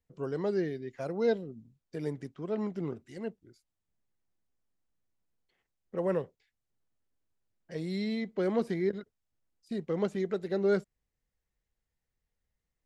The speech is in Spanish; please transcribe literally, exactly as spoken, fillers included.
El problema de, de hardware, de lentitud realmente no lo tiene, pues. Pero bueno, ahí podemos seguir, sí, podemos seguir platicando de esto.